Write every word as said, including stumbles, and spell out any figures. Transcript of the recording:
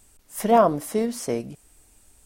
framfusig